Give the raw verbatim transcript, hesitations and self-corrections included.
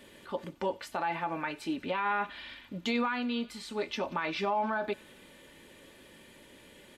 up the books that I have on my T B R? Do I need to switch up my genre?